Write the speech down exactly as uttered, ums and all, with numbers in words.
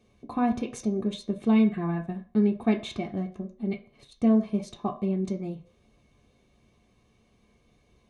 Quite extinguished the flame, however, only quenched it a little, and it still hissed hotly underneath.